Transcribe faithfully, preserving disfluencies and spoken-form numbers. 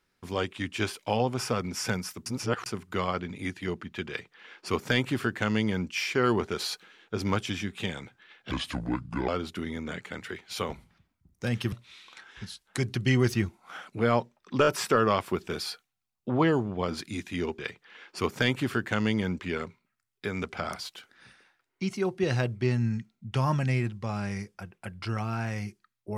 like you just all of a sudden sense the presence of God in Ethiopia today. So thank you for coming and share with us as much as you can as to what God is doing in that country. So thank you. It's good to be with you. Well, let's start off with this. Where was Ethiopia? So thank you for coming in, Pia, in the past. Ethiopia had been dominated by a, a dry